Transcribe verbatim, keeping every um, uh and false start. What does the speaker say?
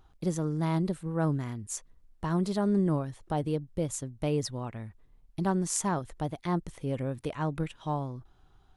It is a land of romance, bounded on the north by the abyss of Bayswater, and on the south by the amphitheatre of the Albert Hall.